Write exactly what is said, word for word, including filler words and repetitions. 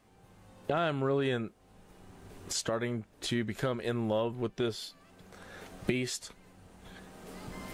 I'm really in starting to become in love with this beast.